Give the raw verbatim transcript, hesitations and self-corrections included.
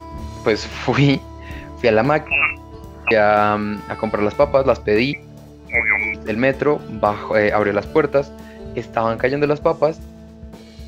pues fui, fui a la máquina, fui a, a comprar las papas, las pedí, el metro, bajo, eh, abrió las puertas, estaban cayendo las papas